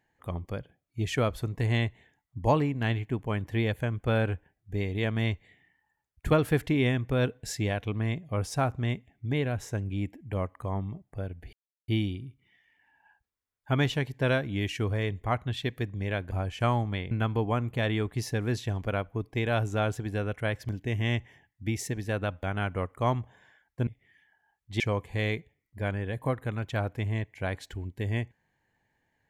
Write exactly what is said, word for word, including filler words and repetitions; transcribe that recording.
Com पर। ये show आप सुनते हैं बॉली ninety two point three FM पर बे एरिया में, ट्वेल्व फिफ्टी एएम पर सियाटल में, और साथ में मेरा संगीत डॉट कॉम पर भी। हमेशा की तरह ये शो है इन पार्टनरशिप विद मेरा भाषाओं में, नंबर वन कैरियोकी सर्विस, जहाँ पर आपको तेरह हज़ार से भी ज़्यादा ट्रैक्स मिलते हैं, बीस से भी ज़्यादा गाना डॉट कॉम। तो जो शौक है गाने रिकॉर्ड करना चाहते हैं, ट्रैक्स ढूंढते हैं,